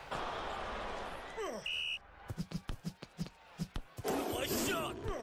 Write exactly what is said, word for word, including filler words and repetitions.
One shot!